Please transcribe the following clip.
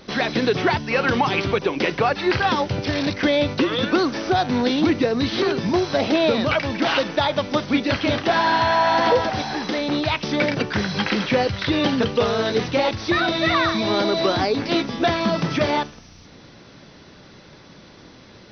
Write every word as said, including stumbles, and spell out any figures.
Trapped in the trap, the other mice, but don't get caught yourself. Turn the crank, use the boost. Suddenly, we're down the chute. Move the hand, the marble drop, the diver flip. We just can't stop. This is zany action, a crazy contraption. The fun is catching. You wanna bite? It's Mousetrap.